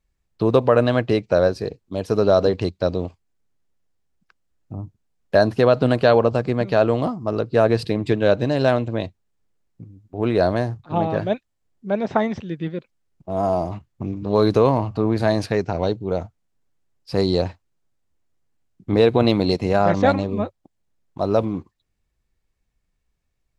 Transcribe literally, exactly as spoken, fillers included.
तू तो पढ़ने में ठीक था वैसे, मेरे से तो ज़्यादा ही ठीक था तू। हाँ। टेंथ के बाद तूने क्या बोला था कि मैं क्या लूंगा, मतलब कि आगे स्ट्रीम चेंज हो जाती है ना इलेवेंथ में। भूल गया मैं तूने हाँ, क्या। मैं मैंने साइंस ली थी फिर। हाँ वही तो, तू भी साइंस का ही था भाई पूरा। सही है। मेरे को नहीं मिली थी यार, वैसे यार मैंने भी, म, मतलब